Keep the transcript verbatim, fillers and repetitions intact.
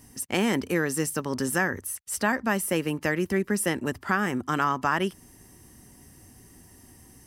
and irresistible desserts. Start by saving thirty-three percent with Prime on all body